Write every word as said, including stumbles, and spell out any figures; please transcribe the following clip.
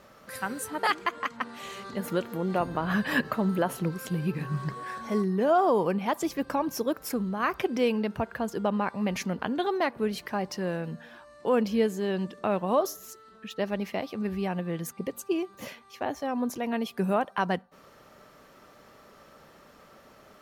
Kranz hat? Das wird wunderbar. Komm, lass loslegen. Hallo und herzlich willkommen zurück zu Marketing, dem Podcast über Marken, Menschen und andere Merkwürdigkeiten. Und hier sind eure Hosts, Stefanie Ferch und Viviane Wildes-Gebitzki. Ich weiß, wir haben uns länger nicht gehört, aber